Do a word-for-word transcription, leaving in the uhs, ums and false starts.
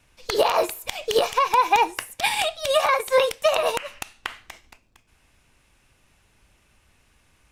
Yes! Yes! Yes, we did it!